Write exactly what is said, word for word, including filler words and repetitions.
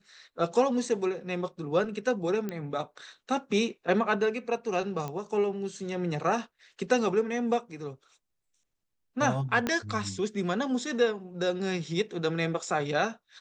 Eee, kalau musuhnya boleh nembak duluan, kita boleh menembak. Tapi emang ada lagi peraturan bahwa kalau musuhnya menyerah, kita nggak boleh menembak gitu loh. Nah, Oh ada gitu. kasus di mana musuhnya udah udah nge-hit, udah menembak saya,